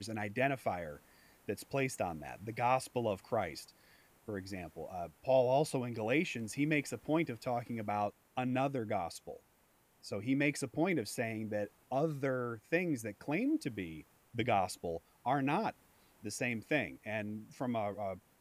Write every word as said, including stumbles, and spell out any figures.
an identifier that's placed on that, the gospel of Christ, for example. Uh, Paul also in Galatians, he makes a point of talking about another gospel. So he makes a point of saying that other things that claim to be the gospel are not the same thing. And from a, a